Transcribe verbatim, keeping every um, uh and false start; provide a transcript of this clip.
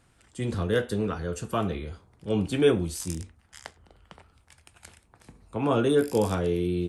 轉頭你一整嗱又出翻嚟嘅，我唔知咩回事。咁啊，呢一個係